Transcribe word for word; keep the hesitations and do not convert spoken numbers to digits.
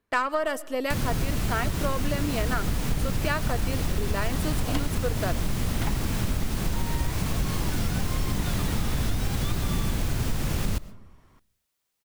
Tower आसलेल्या खातीर कांय प्रॉब्लेम येना, सो त्या खातीर रिलायन्सूच यूज करतात.